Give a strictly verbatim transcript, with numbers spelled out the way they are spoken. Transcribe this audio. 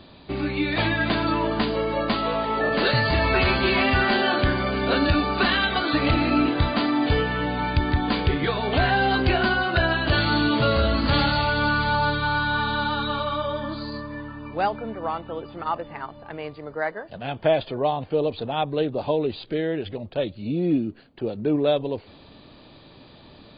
Welcome to Ron Phillips from Abba's House. I'm Angie McGregor. And I'm Pastor Ron Phillips, and I believe the Holy Spirit is going to take you to a new level of